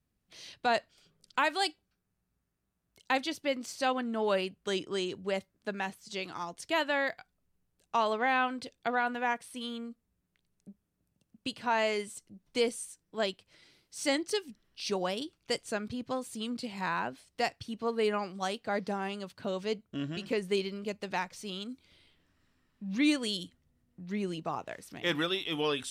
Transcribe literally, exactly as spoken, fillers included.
But I've like, I've just been so annoyed lately with the messaging altogether, all around, around the vaccine, because this like sense of joy that some people seem to have, that people they don't like are dying of COVID mm-hmm. because they didn't get the vaccine, really, really bothers me. It really, it, well,